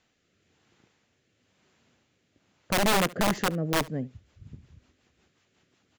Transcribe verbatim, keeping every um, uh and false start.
когда на крыше навозной